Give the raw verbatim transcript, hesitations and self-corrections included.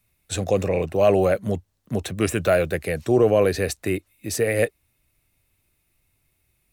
se on kontrolloitu alue, mutta mut se pystytään jo tekemään turvallisesti. Se